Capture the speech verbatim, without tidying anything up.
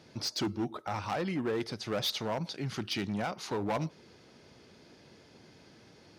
to book a highly rated restaurant in Virginia for one